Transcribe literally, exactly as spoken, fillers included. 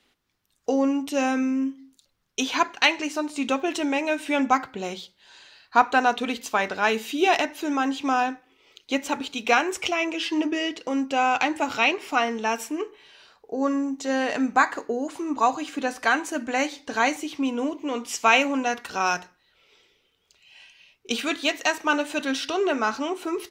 Und ähm, ich habe eigentlich sonst die doppelte Menge für ein Backblech. Habe dann natürlich zwei, drei, vier Äpfel manchmal. Jetzt habe ich die ganz klein geschnibbelt und da einfach reinfallen lassen. Und äh, im Backofen brauche ich für das ganze Blech dreißig Minuten und zweihundert Grad. Ich würde jetzt erstmal eine Viertelstunde machen, fünfzehn